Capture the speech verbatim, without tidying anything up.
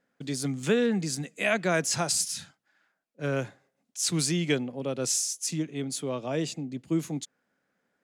du diesen Willen, diesen Ehrgeiz hast, äh, zu siegen oder das Ziel eben zu erreichen, die Prüfung zu